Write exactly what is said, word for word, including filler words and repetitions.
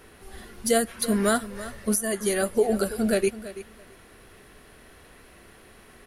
byatuma uzageraho ugahagarika.